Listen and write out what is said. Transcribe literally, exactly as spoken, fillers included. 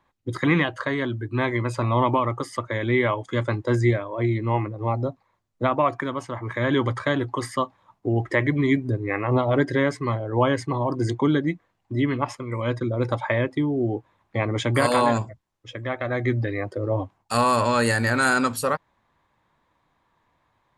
بتخليني اتخيل بدماغي مثلا لو انا بقرا قصه خياليه او فيها فانتازيا او اي نوع من انواع ده. لا، بقعد كده بسرح بخيالي وبتخيل القصه، وبتعجبني جدا. يعني انا قريت روايه اسمها روايه اسمها ارض زيكولا دي. دي من احسن الروايات اللي قريتها في حياتي، ويعني بشجعك عليها. اه بشجعك عليها جدا يعني تقراها. اه اه يعني انا انا بصراحه